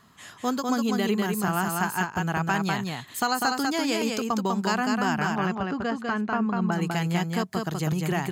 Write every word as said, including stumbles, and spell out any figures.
untuk, untuk menghindari masalah saat, saat penerapannya. Salah satunya yaitu pembongkaran barang oleh petugas tanpa mengembalikannya ke pekerja migran.